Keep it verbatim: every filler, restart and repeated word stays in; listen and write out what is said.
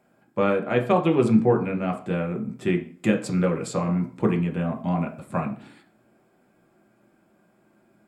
But I felt it was important enough to to get some notice, so I'm putting it on at the front.